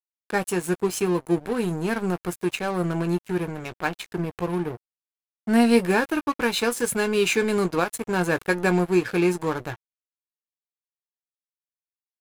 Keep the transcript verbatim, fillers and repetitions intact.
Катя закусила губу и нервно постучала на маникюренными пальчиками по рулю. Навигатор попрощался с нами еще минут двадцать назад, когда мы выехали из города.